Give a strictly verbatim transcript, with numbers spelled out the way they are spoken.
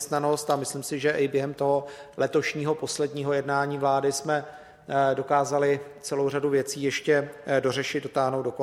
zaměstnanost a myslím si, že i během toho letošního posledního jednání vlády jsme dokázali celou řadu věcí ještě dořešit, dotáhnout do konce.